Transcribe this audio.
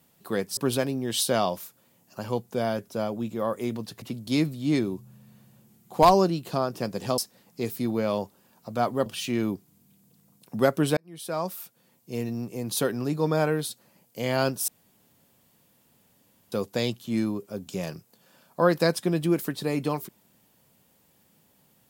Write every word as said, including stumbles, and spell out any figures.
secrets, presenting yourself. And I hope that uh, we are able to, to give you quality content that helps, if you will, about helps you represent yourself in, in certain legal matters. And so thank you again. All right, that's going to do it for today. Don't forget